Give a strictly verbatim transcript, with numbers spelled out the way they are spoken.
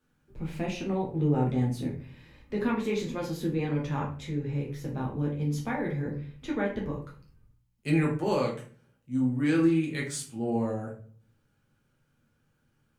professional luau dancer. The Conversations Russell Subbiano talked to Higgs about what inspired her to write the book. In your book, you really explore